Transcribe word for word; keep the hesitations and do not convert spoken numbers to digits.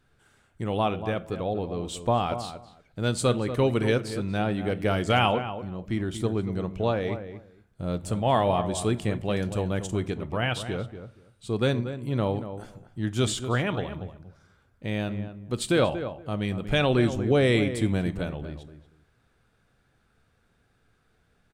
you know, a lot of depth at all of those spots. And then suddenly COVID hits, and now you got guys out. You know, Peter still isn't going to play uh, tomorrow, obviously. Can't play until next week at Nebraska. So then, you know, you're just scrambling. And but still, I mean, the penalties, way too many penalties.